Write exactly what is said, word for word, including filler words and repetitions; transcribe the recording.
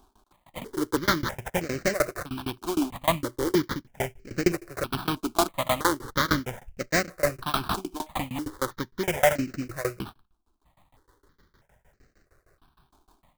ettevõtte peamiseks tegevuseks on elektrooniliste andmete hoidmise ja selgitusega seotud tarkvaraloogiate arendus ja R N K S I blockchaini infrastruktuuri arendus ning haldus.